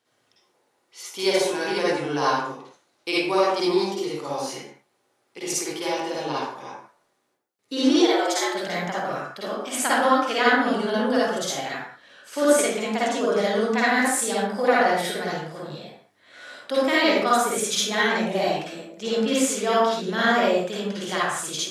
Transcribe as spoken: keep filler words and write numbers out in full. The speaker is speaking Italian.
Stia sulla riva di un lago e guardi nitide cose rispecchiate dall'acqua. Il millenovecentotrentaquattro è stato anche l'anno di una lunga crociera, forse il tentativo di allontanarsi ancora dalle sue malinconie. Toccare le coste siciliane e greche, riempirsi gli occhi di mare e templi classici,